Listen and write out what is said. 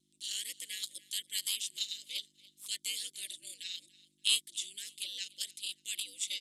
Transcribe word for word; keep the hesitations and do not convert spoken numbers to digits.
ભારતના ઉત્તર પ્રદેશમાં આવેલ ફતેહગઢનું નામ એક જૂના કિલ્લા પરથી પડ્યું છે.